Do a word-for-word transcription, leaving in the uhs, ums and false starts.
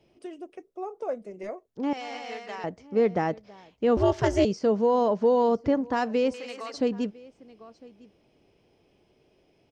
do que plantou, entendeu? É verdade, verdade. Eu vou fazer isso, eu vou, vou tentar ver esse negócio aí de